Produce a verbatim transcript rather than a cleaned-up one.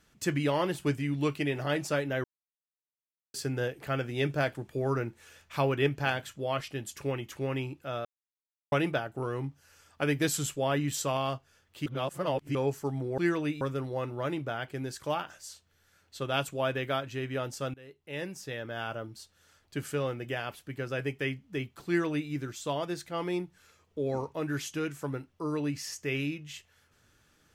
to be honest with you, looking in hindsight, and I this in the kind of the impact report and how it impacts Washington's twenty twenty uh, running back room, I think this is why you saw Keith Goff go for more clearly more than one running back in this class. So that's why they got Javion Sunday and Sam Adams to fill in the gaps, because I think they, they clearly either saw this coming or understood from an early stage